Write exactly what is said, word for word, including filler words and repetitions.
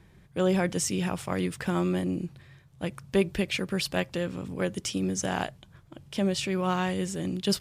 really hard to see how far you've come and like big picture perspective of where the team is at chemistry wise and just